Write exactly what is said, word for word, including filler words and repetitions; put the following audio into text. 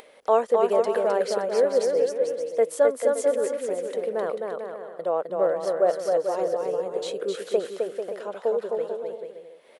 Arthur began to cry so nervously that some considerate friend took him out, and Aunt Merce wept so violently that she grew faint and caught hold of me.